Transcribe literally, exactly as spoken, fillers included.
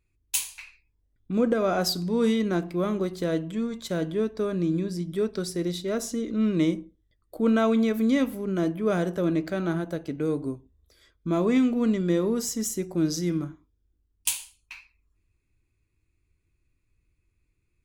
Muda wa asubuhi na kiwango cha juu cha joto ni nyuzi joto Celsius nne. Kuna unyevunyevu na jua halitaonekana hata kidogo. Mawingu ni meusi siku nzima.